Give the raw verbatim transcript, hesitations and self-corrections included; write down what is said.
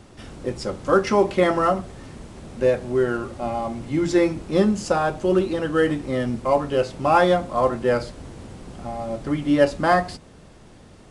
It's a virtual camera that we're um, using inside, fully integrated in Autodesk Maya, Autodesk uh, three D S Max.